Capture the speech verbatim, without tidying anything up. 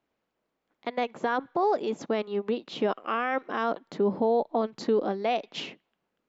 An example is when you reach your arm out to hold onto a ledge